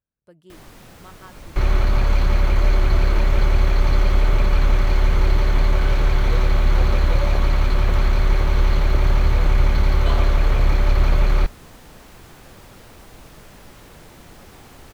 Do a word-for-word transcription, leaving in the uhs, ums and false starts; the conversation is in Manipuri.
ꯄꯒꯤ